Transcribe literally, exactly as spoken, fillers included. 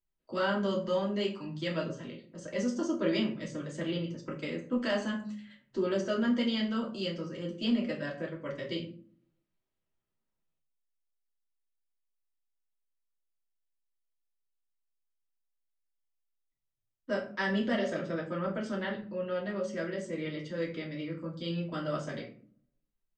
¿Cuándo, dónde y con quién vas a salir? O sea, eso está súper bien, establecer límites, porque es tu casa, tú lo estás manteniendo y entonces él tiene que darte reporte a ti. O sea, a mi parecer, o sea, de forma personal, un no negociable sería el hecho de que me diga con quién y cuándo va a salir.